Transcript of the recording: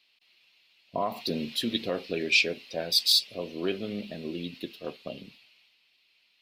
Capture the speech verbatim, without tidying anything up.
Often, two guitar players share the tasks of rhythm and lead guitar playing.